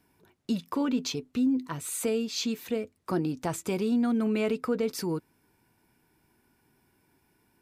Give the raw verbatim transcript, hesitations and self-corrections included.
Il codice PIN ha sei cifre con il tasterino numerico del suo.